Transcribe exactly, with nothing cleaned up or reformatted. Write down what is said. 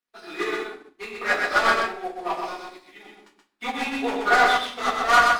brasileiro tem que prestar uma informação civil que o encontraços para trás